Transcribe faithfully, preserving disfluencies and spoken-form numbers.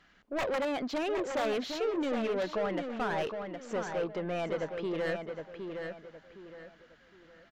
What would Aunt Jane say if she knew you were going to fight? Cicely demanded of Peter.